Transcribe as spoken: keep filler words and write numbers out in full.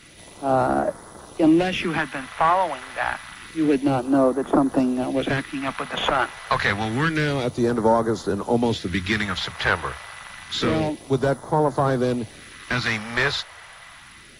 uh, unless you had been following that, you would not know that something uh, was acting up with the sun. Okay, well, we're now at the end of August and almost the beginning of September. So well, would that qualify then as a mist